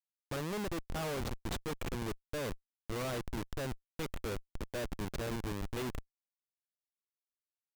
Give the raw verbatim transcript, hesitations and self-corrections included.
Unlimited powers of description with bed, variety sends picture, that intends in